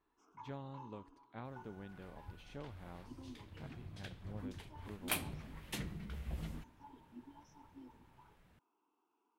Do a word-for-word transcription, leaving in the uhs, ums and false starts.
John looked out of the window of the show house, happy he had Mordred's approval.